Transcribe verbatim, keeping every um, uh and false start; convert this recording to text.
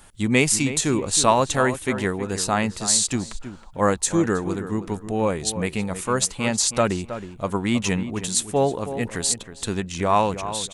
You may see, too, a solitary figure with a scientist's stoop, or a tutor with a group of boys making a first-hand study of a region which is full of interest to the geologist.